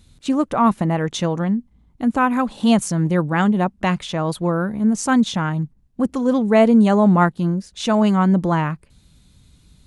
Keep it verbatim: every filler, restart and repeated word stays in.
She looked often at her children and thought how handsome their rounded-up back shells were in the sunshine, with the little red and yellow markings showing on the black.